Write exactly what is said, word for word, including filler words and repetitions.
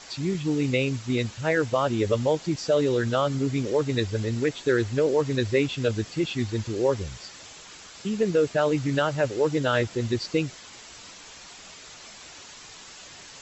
usually names the entire body of a multicellular non-moving organism in which there is no organization of the tissues into organs. Even though thalli do not have organized and distinct